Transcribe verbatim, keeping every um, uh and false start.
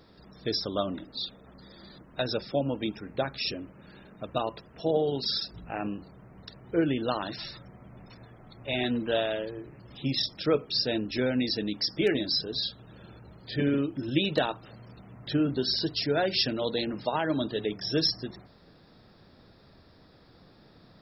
Thessalonians. As a form of introduction about Paul's um, early life and uh, his trips and journeys and experiences to lead up to the situation or the environment that existed